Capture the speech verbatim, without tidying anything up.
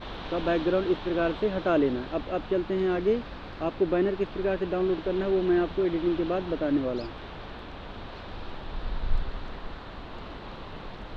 का बैकग्राउंड इस प्रकार से हटा लेना है। अब अब चलते हैं आगे। आपको बैनर किस प्रकार से डाउनलोड करना है वो मैं आपको एडिटिंग के बाद बताने वाला हूँ।